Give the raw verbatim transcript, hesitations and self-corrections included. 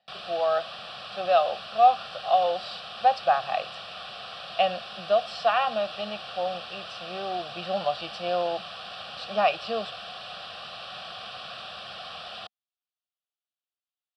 voor zowel kracht als kwetsbaarheid. En dat samen vind ik gewoon iets heel bijzonders, iets heel, ja, iets heel